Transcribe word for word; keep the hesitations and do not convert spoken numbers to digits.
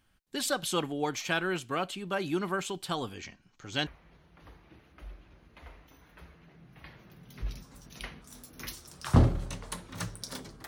This episode of Awards Chatter is brought to you by Universal Television. Present.